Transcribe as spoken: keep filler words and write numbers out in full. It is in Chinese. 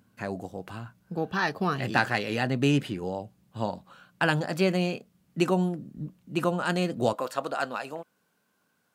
还有五趴，五趴会看戏，大概会安尼买票哦，吼，啊人啊，这呢，你讲你讲安尼外国差不多安怎？伊讲